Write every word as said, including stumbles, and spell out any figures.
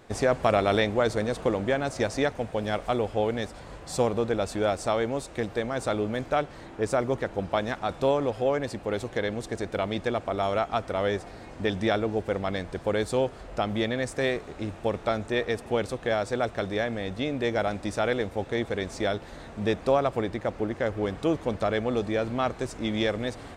para la lengua de señas colombianas y así acompañar a los jóvenes sordos de la ciudad. Sabemos que el tema de salud mental es algo que acompaña a todos los jóvenes y por eso queremos que se tramite la palabra a través del diálogo permanente. Por eso también en este importante esfuerzo que hace la Alcaldía de Medellín de garantizar el enfoque diferencial de toda la política pública de juventud, contaremos los días martes y viernes